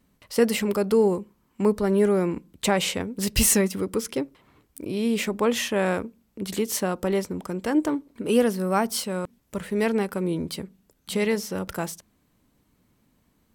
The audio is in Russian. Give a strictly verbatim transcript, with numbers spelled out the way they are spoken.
В следующем году мы планируем чаще записывать выпуски и еще больше делиться полезным контентом и развивать парфюмерное комьюнити через подкаст.